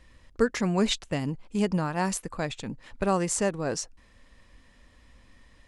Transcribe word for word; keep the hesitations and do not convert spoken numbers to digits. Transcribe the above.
Bertram wished then he had not asked the question, but all he said was,